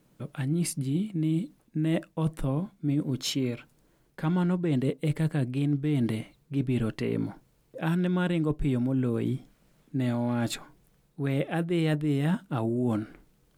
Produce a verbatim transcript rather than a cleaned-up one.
To anyis ji ni ne otho mi ochier. Kamano bende e kaka gin bende gibiro timo. An ema aringo piyo moloyi, ne owacho. We adhi adhiya awuon.